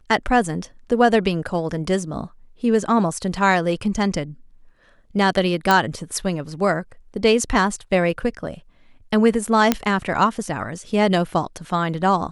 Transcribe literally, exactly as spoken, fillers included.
At present, the weather being cold and dismal, he was almost entirely contented. Now that he had got into the swing of his work, the days passed very quickly, and with his life after office hours he had no fault to find at all.